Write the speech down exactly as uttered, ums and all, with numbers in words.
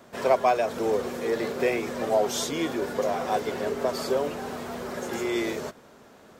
O trabalhador ele tem um auxílio para alimentação e